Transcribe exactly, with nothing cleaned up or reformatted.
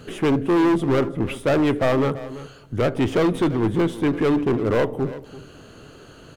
świętując zmartwychwstanie Pana w dwa tysiące dwudziestym piątym roku